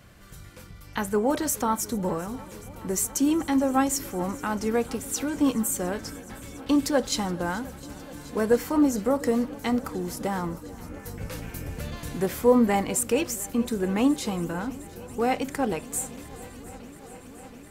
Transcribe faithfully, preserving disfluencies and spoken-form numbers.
As the water starts to boil, the steam and the rice foam are directed through the insert into a chamber where the foam is broken and cools down. The foam then escapes into the main chamber where it collects.